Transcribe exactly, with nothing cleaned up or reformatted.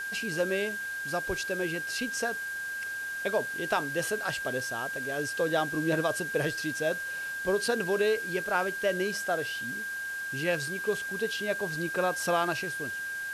V naší zemi započteme, že třicet, jako je tam deset až padesát, tak já z toho dělám průměr dvacet pět až třicet procent vody je právě té nejstarší, že vzniklo skutečně jako vznikala celá naše sluneční.